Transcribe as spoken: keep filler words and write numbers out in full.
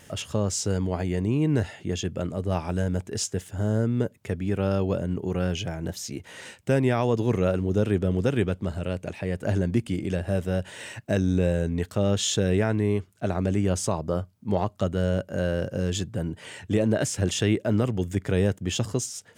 أشخاص معينين يجب أن أضع علامة استفهام كبيرة وأن أراجع نفسي. تانيا عوض غرة المدربة مدربة مهارات الحياة، أهلا بك إلى هذا النقاش. يعني العملية صعبة معقدة جدا، لأن أسهل شيء أن نربط ذكريات بشخص